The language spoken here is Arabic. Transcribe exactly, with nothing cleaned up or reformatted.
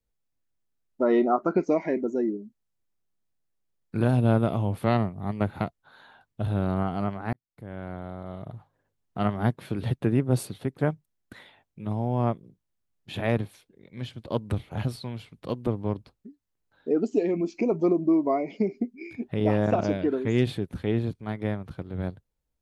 فيعني اعتقد صراحه هيبقى زيه. لا لا لا، هو فعلا عندك حق. آه، انا أنا معاك. آه، انا معاك في الحتة دي، بس الفكرة ان هو مش عارف، مش متقدر، حاسه مش متقدر برضه. هي بس هي مشكله في بالون دور معايا. هي حاسس عشان كده بس. خيشت خيشت معاه جامد، خلي بالك.